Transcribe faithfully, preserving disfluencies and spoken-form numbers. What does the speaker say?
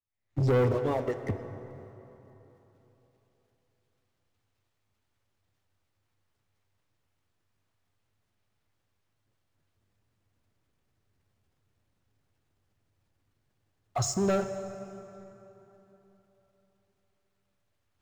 Zorlama hallettim. Aslında